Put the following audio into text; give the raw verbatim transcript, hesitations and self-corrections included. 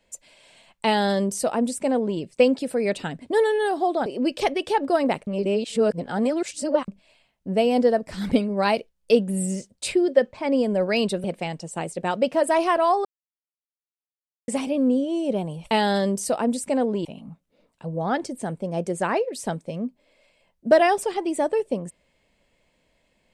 And so I'm just going to leave. Thank you for your time. No, no, no, no, hold on. We kept, they kept going back. They ended up coming right ex- to the penny in the range of what I had fantasized about because I had all of because I didn't need anything. And so I'm just going to leave. I wanted something. I desired something. But I also had these other things.